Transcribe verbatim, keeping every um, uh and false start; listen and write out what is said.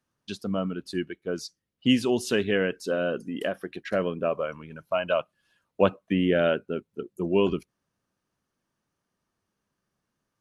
just a moment or two, because he's also here at uh, the Africa Travel Indaba, and we're going to find out what the, uh, the, the the world of